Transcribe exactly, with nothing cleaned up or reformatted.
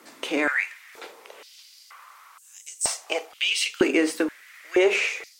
carry. It's, it basically is the wish